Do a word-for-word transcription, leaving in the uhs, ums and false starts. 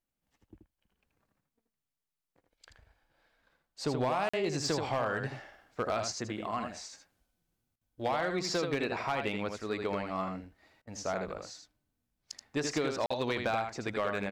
So why is it so hard for us to be honest? Why are we so good at hiding what's really going on inside of us? This goes all the way back to the Garden